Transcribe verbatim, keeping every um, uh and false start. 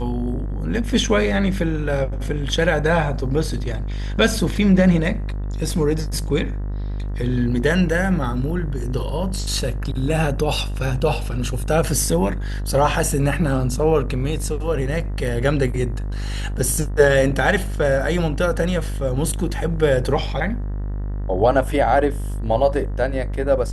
ولف شويه يعني في ال- في الشارع ده هتنبسط يعني. بس وفي ميدان هناك اسمه ريد سكوير. الميدان ده معمول بإضاءات شكلها تحفة تحفة. أنا شفتها في الصور بصراحة، حاسس إن إحنا هنصور كمية صور هناك جامدة جدا. بس آه، أنت عارف آه، أي منطقة تانية في موسكو تحب تروحها يعني؟ هو انا في عارف مناطق تانية كده بس